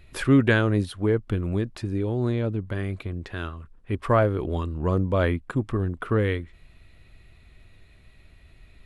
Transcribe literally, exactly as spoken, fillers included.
threw down his whip and went to the only other bank in town, a private one run by Cooper and Craig.